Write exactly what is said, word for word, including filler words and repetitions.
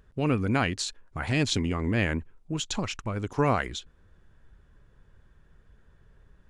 One of the knights, a handsome young man, was touched by the cries.